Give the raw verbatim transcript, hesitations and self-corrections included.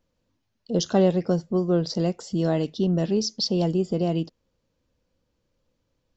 Euskal Herriko futbol selekzioarekin, berriz, sei aldiz ere aritu da.